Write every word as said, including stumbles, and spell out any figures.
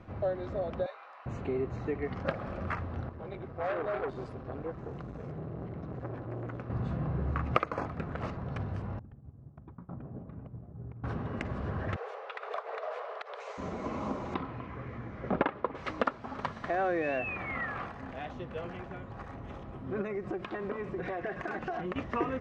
Burn this all day. Skated sticker. My nigga Brian Lowe or just the Thunder? Hell yeah. That shit don't hang time? The nigga took ten days to catch it.